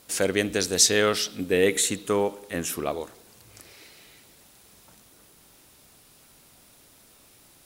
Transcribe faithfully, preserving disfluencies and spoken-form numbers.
fervientes deseos de éxito en su labor.